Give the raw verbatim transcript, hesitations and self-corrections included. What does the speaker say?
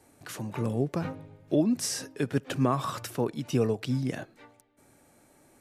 vom Glauben und über die Macht von Ideologien.